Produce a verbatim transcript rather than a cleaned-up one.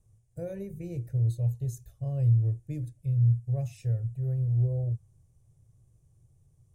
Early vehicles of this kind were built in Russia during World War One.